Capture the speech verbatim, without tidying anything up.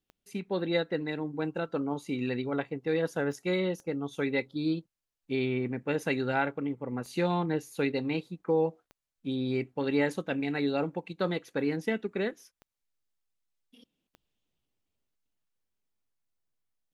Sí podría tener un buen trato, ¿no? Si le digo a la gente: "Oye, ¿sabes qué? Es que no soy de aquí, eh, ¿me puedes ayudar con información? Es soy de México", y podría eso también ayudar un poquito a mi experiencia, ¿tú crees?